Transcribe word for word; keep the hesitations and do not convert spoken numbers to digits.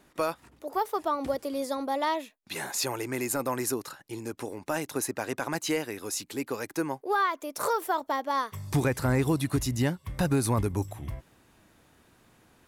Pas. Pourquoi faut pas emboîter les emballages? Bien, si on les met les uns dans les autres, ils ne pourront pas être séparés par matière et recyclés correctement. Ouah, t'es trop fort, papa! Pour être un héros du quotidien, pas besoin de beaucoup.